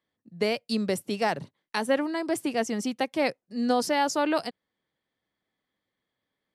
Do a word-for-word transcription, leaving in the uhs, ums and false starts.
de investigar. Hacer una investigacioncita que no sea solo